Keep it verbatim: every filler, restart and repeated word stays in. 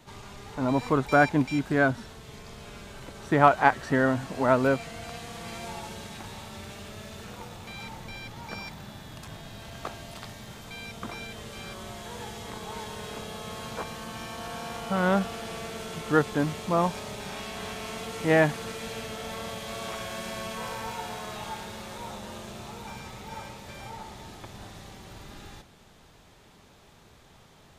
And I'm gonna put us back in G P S. See how it acts here where I live. Uh, drifting. Well, yeah.